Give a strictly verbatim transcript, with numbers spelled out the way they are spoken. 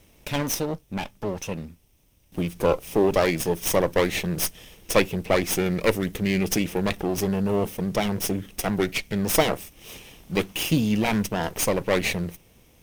Council, Matt Borton. We've got four days of celebrations taking place in every community from Eccles in the north and down to Tunbridge in the south. The key landmark celebration